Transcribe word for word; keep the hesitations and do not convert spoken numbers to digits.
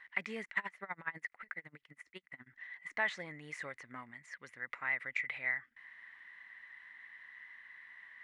Ideas pass through our minds quicker than we can speak them, especially in these sorts of moments, was the reply of Richard Hare.